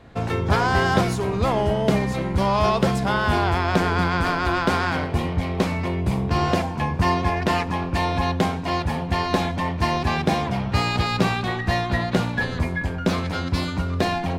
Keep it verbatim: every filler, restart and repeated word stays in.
I'm so lonesome all the time.